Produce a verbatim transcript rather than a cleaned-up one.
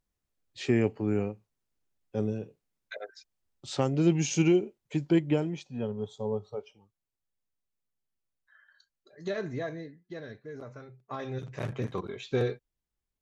şey yapılıyor. Yani Evet. sende de bir sürü feedback gelmişti yani böyle salak saçma. Geldi yani genellikle zaten aynı template oluyor. İşte